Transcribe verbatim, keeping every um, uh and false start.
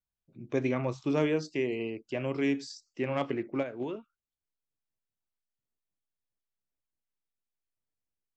Pues digamos, ¿tú sabías que Keanu Reeves tiene una película de Buda?